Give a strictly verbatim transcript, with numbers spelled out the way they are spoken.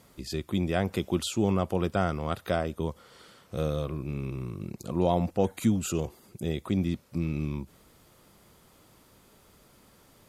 e quindi anche quel suo napoletano arcaico eh, lo ha un po' chiuso e quindi mh,